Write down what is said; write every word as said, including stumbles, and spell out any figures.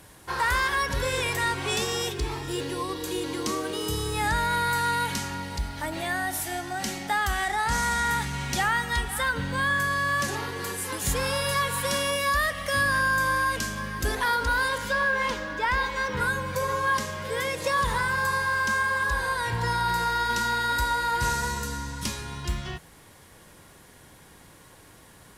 Takkan Nabi hidup di dunia hanya sementara. Jangan sampai sia-siakan beramal soleh, jangan membuat kejahatan.